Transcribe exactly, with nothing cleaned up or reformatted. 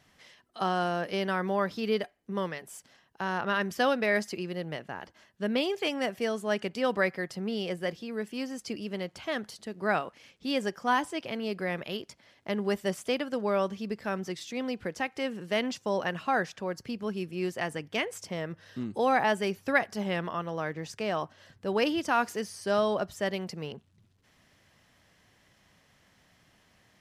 uh, in our more heated moments. Uh, I'm so embarrassed to even admit that. The main thing that feels like a deal breaker to me is that he refuses to even attempt to grow. He is a classic Enneagram eight, and with the state of the world, he becomes extremely protective, vengeful, and harsh towards people he views as against him mm. or as a threat to him on a larger scale. The way he talks is so upsetting to me.